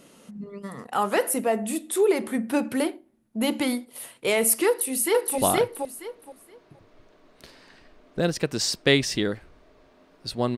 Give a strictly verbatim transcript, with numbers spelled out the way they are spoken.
Hum, En fait, c'est pas du tout les plus peuplés des pays. Et est-ce que tu sais, tu Why? sais, pour... Then it's got this space here. This one